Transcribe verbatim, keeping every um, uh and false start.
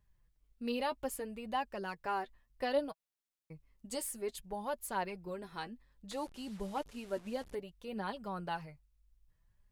ਮੇਰਾ ਪਸੰਦੀਦਾ ਕਲਾਕਾਰ ਕਰਨ ਔਜਲਾ ਹੈ, ਜਿਸ ਵਿੱਚ ਬਹੁਤ ਸਾਰੇ ਗੁਣ ਹਨ, ਜੋ ਕਿ ਬਹੁਤ ਹੀ ਵਧੀਆ ਤਰੀਕੇ ਨਾਲ ਗਾਉਂਦਾ ਹੈ।